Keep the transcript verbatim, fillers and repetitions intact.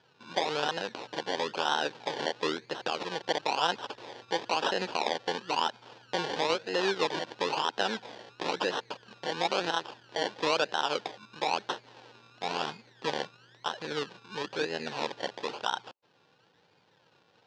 Bananas, potato drive, and food discussion is defined, discussion policies that inherently witness to happen, or just never have thought about, but, uh, you know, I think nutrient health is that.